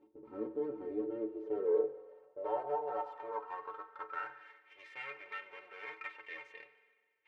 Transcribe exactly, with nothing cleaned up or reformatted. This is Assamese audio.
ভাৰতৰ হাৰিয়ানাৰ ওচৰৰ ন নং ৰাষ্ট্ৰীয় ঘাইপথত থকা হিছাৰ বিমানবন্দৰৰ কাষতে আছে।